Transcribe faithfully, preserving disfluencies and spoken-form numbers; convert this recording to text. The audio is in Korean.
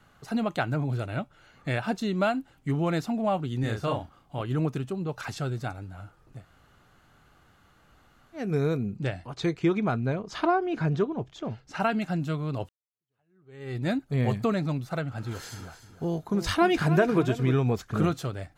사 년밖에 안 남은 거잖아요. 예, 하지만 이번에 성공함으로 인해서 어, 이런 것들이 좀 더 가셔야되지 않았나. 네. 에는 네. 제 기억이 맞나요? 사람이 간 적은 없죠. 사람이 간 적은 없. 외에는 네. 어떤 행성도 사람이 간 적이 없습니다. 어, 그럼 사람이 간다는 거죠, 지금 일론 머스크는. 그렇죠, 네.